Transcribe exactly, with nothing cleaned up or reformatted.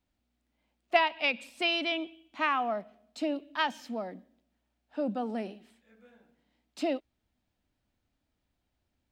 that exceeding power to usward who believe. Amen. To